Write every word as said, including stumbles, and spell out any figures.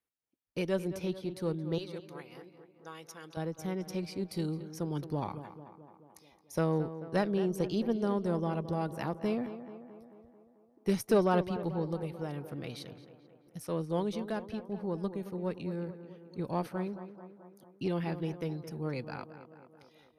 It doesn't take you to a major brand. nine times out of ten, it takes you to someone's blog. So that means that even though there are a lot of blogs out there, there's still a lot of people who are looking for that information. And so as long as you've got people who are looking for what you're you're offering, you don't have anything to worry about.